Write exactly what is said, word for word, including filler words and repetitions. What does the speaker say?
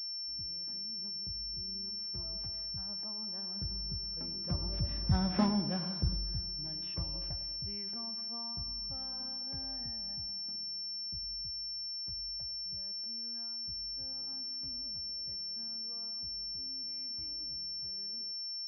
Avant la malchance des enfants pareils, y a-t-il un sort, un signe, est-ce un doigt qui désigne celle ou